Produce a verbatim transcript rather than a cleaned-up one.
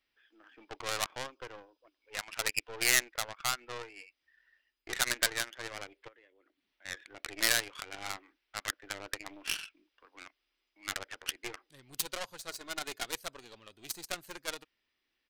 así un poco de bajón, pero bueno, veíamos al equipo bien, trabajando y, y esa mentalidad nos ha llevado a la victoria. Bueno, es la primera y ojalá a partir de ahora tengamos, pues bueno, una racha positiva. Eh, mucho trabajo esta semana de cabeza, porque como lo tuvisteis tan cerca el otro